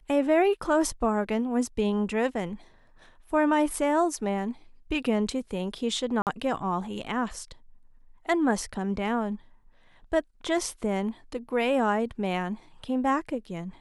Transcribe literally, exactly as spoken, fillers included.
A very close bargain was being driven, for my salesman began to think he should not get all he asked, and must come down. But just then the gray-eyed man came back again,